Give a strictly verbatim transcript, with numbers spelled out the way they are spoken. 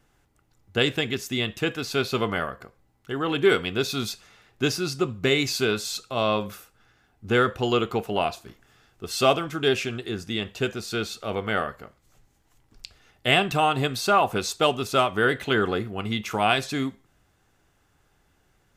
They think it's the antithesis of America. They really do. I mean, this is this is the basis of their political philosophy. The Southern tradition is the antithesis of America. Anton himself has spelled this out very clearly when he tries to